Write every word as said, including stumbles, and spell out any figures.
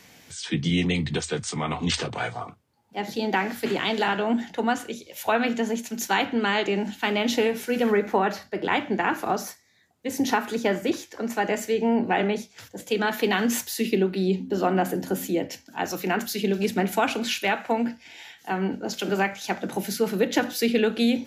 Das ist für diejenigen, die das letzte Mal noch nicht dabei waren. Ja, vielen Dank für die Einladung, Thomas. Ich freue mich, dass ich zum zweiten Mal den Financial Freedom Report begleiten darf aus wissenschaftlicher Sicht. Und zwar deswegen, weil mich das Thema Finanzpsychologie besonders interessiert. Also Finanzpsychologie ist mein Forschungsschwerpunkt. Ähm, du hast schon gesagt, ich habe eine Professur für Wirtschaftspsychologie